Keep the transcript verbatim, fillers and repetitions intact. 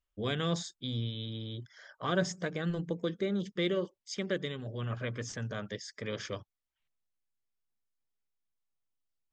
buenos y ahora se está quedando un poco el tenis, pero siempre tenemos buenos representantes, creo yo.